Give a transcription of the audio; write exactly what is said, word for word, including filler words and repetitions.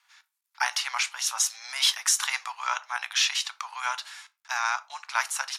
ein Thema sprichst, was mich extrem berührt, meine Geschichte berührt äh, und gleichzeitig